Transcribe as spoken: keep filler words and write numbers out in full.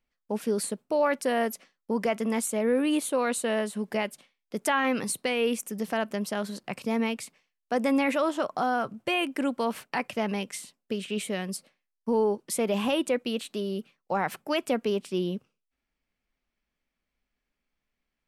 who feel supported, who get the necessary resources, who get the time and space to develop themselves as academics. But then there's also a big group of academics, PhD students, who say they hate their PhD or have quit their PhD.